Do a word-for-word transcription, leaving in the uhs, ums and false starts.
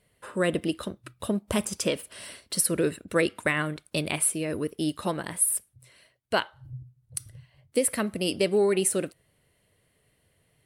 incredibly comp- competitive to sort of break ground in S E O with e-commerce. But this company, they've already sort of